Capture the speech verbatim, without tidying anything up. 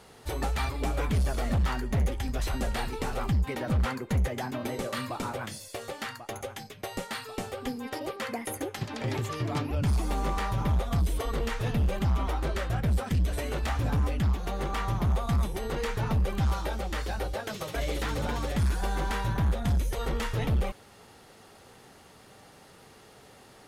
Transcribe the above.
우리가 깨달은 마루 우리 이와 산다다리 아람 깨달은 마루 그까야 너 내려온 바람 디제이 다수